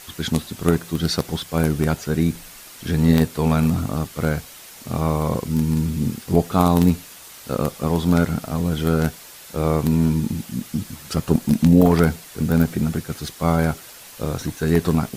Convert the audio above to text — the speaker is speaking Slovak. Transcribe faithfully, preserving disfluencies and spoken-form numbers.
úspešnosti projektu, že sa pospájajú viacerí, že nie je to len pre lokálny rozmer, ale že sa to môže, ten benefit napríklad sa spája, síce je to na